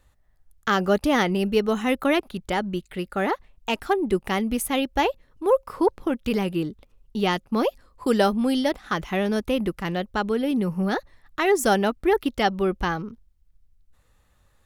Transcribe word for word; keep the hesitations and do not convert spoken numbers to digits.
আগতে আনে ব্যৱহাৰ কৰা কিতাপ বিক্ৰী কৰা এখন দোকান বিচাৰি পাই মোৰ খুব ফূৰ্তি লাগিল। ইয়াত মই সুলভ মূল্যত সাধাৰণতে দোকানত পাবলৈ নোহোৱা আৰু জনপ্ৰিয় কিতাপবোৰ পাম।